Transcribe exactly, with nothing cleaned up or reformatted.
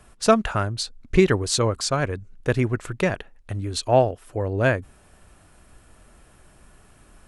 Sometimes Peter was so excited that he would forget and use all four legs.